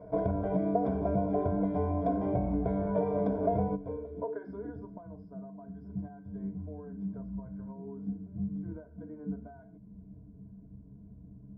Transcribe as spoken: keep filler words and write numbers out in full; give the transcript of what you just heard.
Okay, so here's the final setup. I just attached a four inch dust collector hose to that fitting in the back.